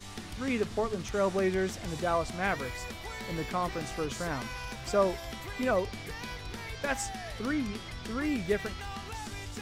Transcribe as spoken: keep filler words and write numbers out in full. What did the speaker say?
three, the Portland Trailblazers and the Dallas Mavericks in the conference first round. So, you know, that's three three different